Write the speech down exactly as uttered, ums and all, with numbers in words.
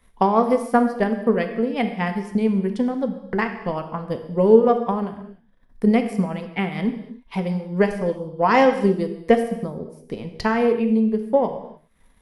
all his sums done correctly, and had his name written on the blackboard on the roll of honor. The next morning Anne, having wrestled wildly with decimals the entire evening before,